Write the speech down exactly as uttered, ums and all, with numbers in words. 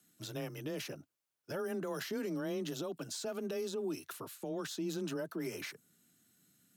and ammunition. Their indoor shooting range is open seven days a week for Four Seasons Recreation.